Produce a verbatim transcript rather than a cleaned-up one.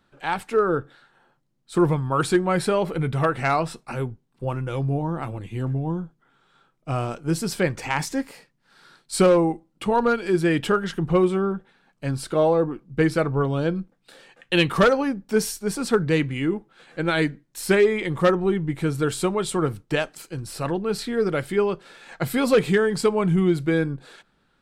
After sort of immersing myself in a dark house, I want to know more. I want to hear more. Uh, this is fantastic. So Torment is a Turkish composer and scholar based out of Berlin. And incredibly, this this is her debut. And I say incredibly because there's so much sort of depth and subtleness here that I feel it feels like hearing someone who has been